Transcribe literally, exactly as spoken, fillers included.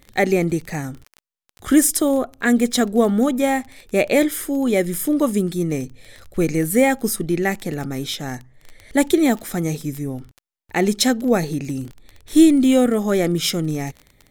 aliandika, Kristo angechagua moja ya elfu ya vifungo vingine kuelezea kusudi lake la maisha, lakini hakufanya hivyo. Alichagua hili. Hii ndiyo roho ya mishoni yake.